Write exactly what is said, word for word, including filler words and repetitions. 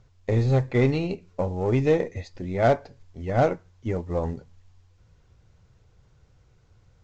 És aqueni ovoide, estriat, llarg i oblong.